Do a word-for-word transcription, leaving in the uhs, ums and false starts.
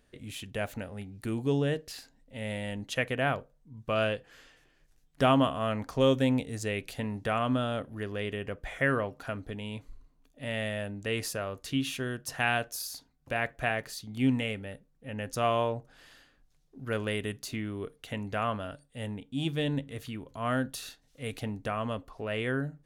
You should definitely Google it and check it out. But Dama On Clothing is a kendama-related apparel company, and they sell t-shirts, hats, backpacks, you name it, and it's all related to kendama. And even if you aren't a kendama player,